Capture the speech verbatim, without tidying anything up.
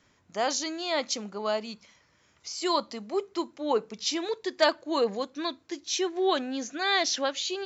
Даже не о чем говорить. Все, ты будь тупой. Почему ты такой? Вот, ну ты чего, не знаешь вообще